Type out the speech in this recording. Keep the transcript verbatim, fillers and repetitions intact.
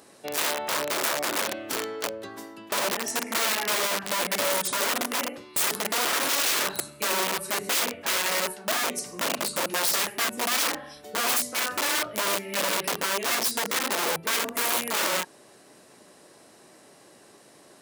Ahora se crea la solamente sujetar que ofrece a la fanpage. Pues con la sala funcional un espacio en el que podría disfrutar del deporte, de la